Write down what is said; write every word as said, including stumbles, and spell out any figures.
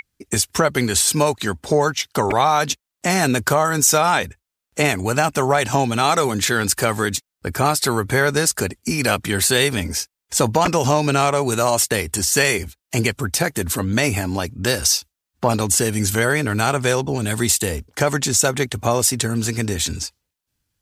is prepping to smoke your porch, garage, and the car inside. And without the right home and auto insurance coverage, the cost to repair this could eat up your savings. So bundle home and auto with Allstate to save and get protected from mayhem like this. Bundled savings vary and are not available in every state. Coverage is subject to policy terms and conditions.